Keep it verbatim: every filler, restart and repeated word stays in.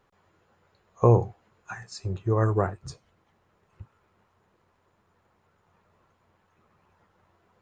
Oh, I think you are right.